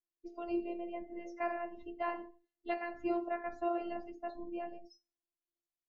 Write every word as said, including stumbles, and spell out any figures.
Disponible mediante descarga digital, la canción fracasó en las listas mundiales.